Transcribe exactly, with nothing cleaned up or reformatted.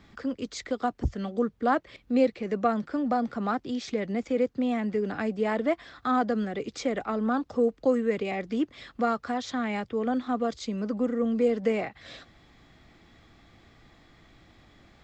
Kın içki kapısını gulplap, merkezi bankın bankomat işlerini seyretmeyendigini aýdýar we adamlary içeri alman goýup goýberýär diýip waka şaýat bolan habarçymyz gurrun berdi.